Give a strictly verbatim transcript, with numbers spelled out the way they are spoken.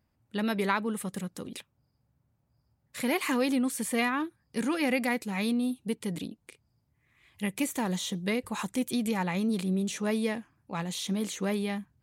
لما بيلعبوا لفترات طويلة. خلال حوالي نص ساعة الرؤية رجعت لعيني بالتدريج. ركزت على الشباك وحطيت إيدي على عيني اليمين شوية وعلى الشمال شوية